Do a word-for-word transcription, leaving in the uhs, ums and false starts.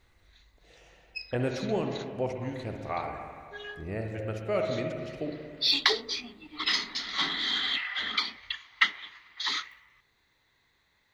Er naturen vores nye katedral? Ja, hvis man spørger til menneskets tro.